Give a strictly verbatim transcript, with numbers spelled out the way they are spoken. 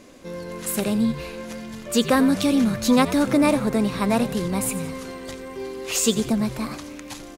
それに時間も距離も気が遠くなるほどに離れていますが、不思議とまた